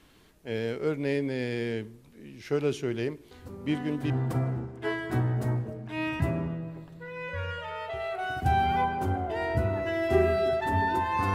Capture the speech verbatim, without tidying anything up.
Ee, örneğin e, şöyle söyleyeyim, bir gün bir...